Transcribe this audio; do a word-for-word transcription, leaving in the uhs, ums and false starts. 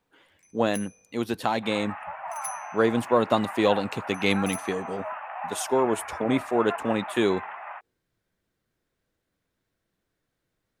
when it was a tie game. Ravens brought it down the field and kicked a game-winning field goal. The score was twenty-four to twenty-two.